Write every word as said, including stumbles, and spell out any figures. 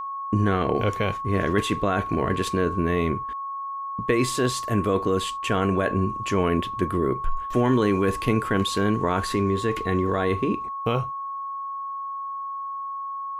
No. Okay. Yeah, Richie Blackmore. I just know the name. Bassist and vocalist John Wetton joined the group, formerly with King Crimson, Roxy Music, and Uriah Heep. Huh?